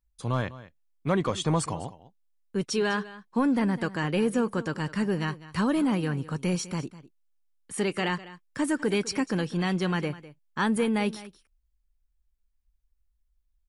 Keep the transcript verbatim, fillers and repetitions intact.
備え、何かしてますか？うちは本棚とか冷蔵庫とか家具が倒れないように固定したり、それから家族で近くの避難所まで安全な行き